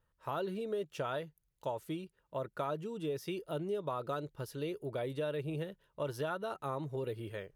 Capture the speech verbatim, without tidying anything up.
हाल ही में चाय, कॉफ़ी और काजू जैसी अन्य बागान फसलें उगाई जा रही हैं और ज़्यादा आम हो रही हैं।